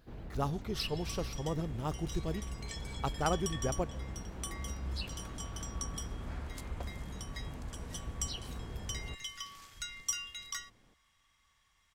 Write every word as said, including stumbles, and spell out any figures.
গ্রাহকের সমস্যার সমাধান না করতে পারি আর তারা যদি ব্যাপার